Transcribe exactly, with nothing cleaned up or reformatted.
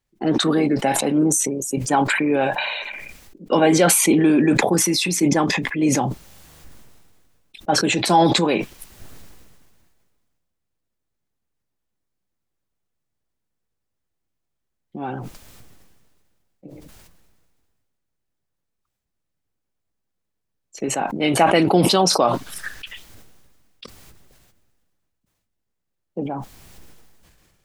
entouré de ta famille, c'est, c'est bien plus, euh, on va dire, c'est le, le processus est bien plus plaisant parce que tu te sens entouré. Voilà. C'est ça. Il y a une certaine confiance, quoi. C'est bien.